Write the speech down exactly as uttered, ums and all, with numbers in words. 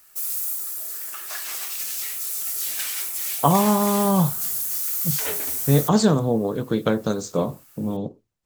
ああ、え、アジアの方もよく行かれたんですか？この、